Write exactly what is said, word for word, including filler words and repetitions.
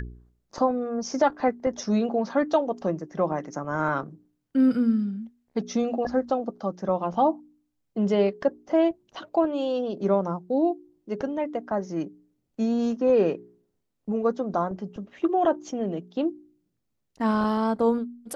처음 시작할 때 주인공 설정부터 이제 들어가야 되잖아. 음, 음. 그 주인공 설정부터 들어가서 이제 끝에 사건이 일어나고 이제 끝날 때까지 이게 뭔가 좀 나한테 좀 휘몰아치는 느낌? 아, 너무